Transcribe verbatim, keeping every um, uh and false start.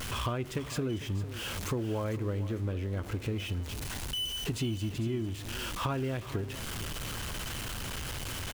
high-tech solution for a wide range of measuring applications. It's easy to use, highly accurate,